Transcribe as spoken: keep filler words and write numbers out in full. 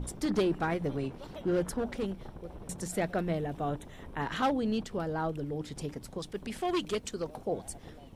Today, by the way, we were talking with Mister Seakamela about uh, how we need to allow the law to take its course. But before we get to the court,